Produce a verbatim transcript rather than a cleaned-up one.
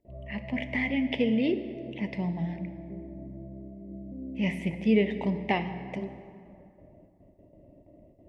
a portare anche lì la tua mano e a sentire il contatto